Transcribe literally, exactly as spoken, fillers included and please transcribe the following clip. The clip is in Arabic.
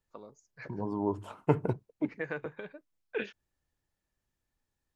خلاص. مظبوط.